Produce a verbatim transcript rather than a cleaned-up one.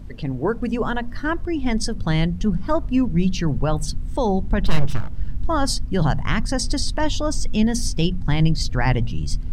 can work with you on a comprehensive plan to help you reach your wealth's full potential. Plus, you'll have access to specialists in estate planning strategies.